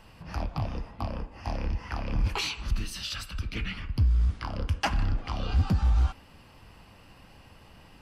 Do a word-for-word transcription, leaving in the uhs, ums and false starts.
This is just the beginning.